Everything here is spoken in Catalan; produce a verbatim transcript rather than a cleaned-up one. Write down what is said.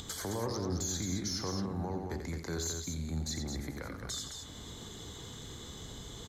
Les flors en si són molt petites i insignificants.